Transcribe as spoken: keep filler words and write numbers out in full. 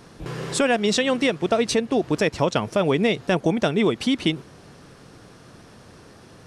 虽然民生用电不到一千度，不在调涨范围内，但国民党立委批评。